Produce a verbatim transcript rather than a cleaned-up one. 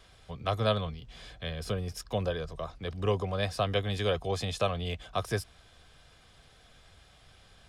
なくなるのに、えー、それに突っ込んだりだとかで、ブログもねさんびゃくにちぐらい更新したのにアクセス